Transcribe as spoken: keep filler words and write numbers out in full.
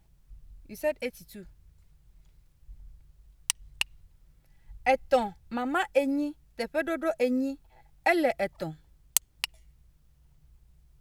You said eighty-two. Etɔ̃ mama enyi teƒeɖoɖo enyi ele etɔ̃.